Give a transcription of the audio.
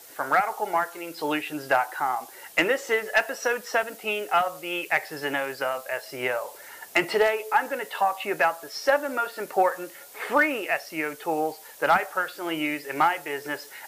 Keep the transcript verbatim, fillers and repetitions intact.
from Radical Marketing Solutions dot com, and this is episode seventeen of the X's and O's of S E O. And today I'm going to talk to you about the seven most important free S E O tools that I personally use in my business